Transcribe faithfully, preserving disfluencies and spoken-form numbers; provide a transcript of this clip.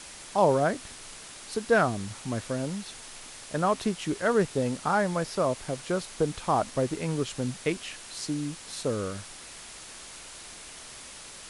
All right, sit down, my friends, and I'll teach you everything I myself have just been taught by the Englishman H C Sir.